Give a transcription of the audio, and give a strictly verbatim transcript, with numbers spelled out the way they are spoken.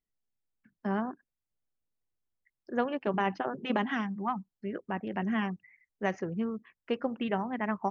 Đó. Giống như, kiểu, bà cho đi bán hàng, đúng không? Ví dụ bà đi bán hàng, giả sử như cái công ty đó người ta đang khó